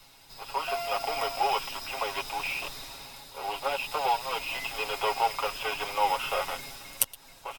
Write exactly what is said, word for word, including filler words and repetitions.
Услышит знакомый голос любимой ведущей. Узнать, что волнует жителей на другом конце земного шара.